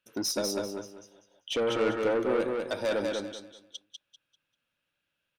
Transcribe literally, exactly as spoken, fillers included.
and seventh. George Berger ahead of him.